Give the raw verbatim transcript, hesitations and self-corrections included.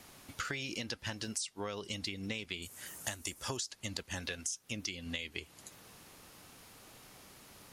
pre-independence Royal Indian Navy and the post-independence Indian Navy.